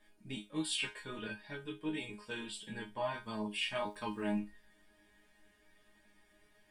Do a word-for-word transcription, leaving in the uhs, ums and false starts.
The Ostracoda have the body enclosed in a bivalve shell covering.